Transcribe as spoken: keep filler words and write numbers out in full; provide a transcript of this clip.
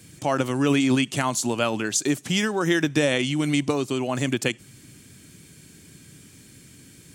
part of a really elite council of elders. If Peter were here today, you and me both would want him to take